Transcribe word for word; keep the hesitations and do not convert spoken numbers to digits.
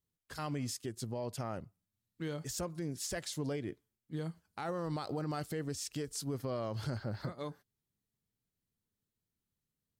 comedy skits of all time. Yeah. It's something sex related. Yeah. I remember my, one of my favorite skits with, um, uh-oh.